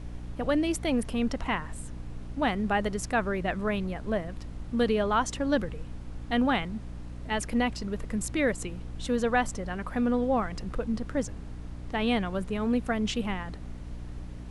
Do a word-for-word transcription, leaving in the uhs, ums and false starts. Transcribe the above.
Yet when these things came to pass, when, by the discovery that Vrain yet lived, Lydia lost her liberty, and when, as connected with a conspiracy, she was arrested on a criminal warrant and put into prison, Diana was the only friend she had.